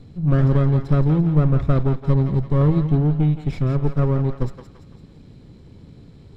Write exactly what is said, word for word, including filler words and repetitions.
ماهرانه ترین و مخرب‌ترین ادعای دروغی که شما بتوانید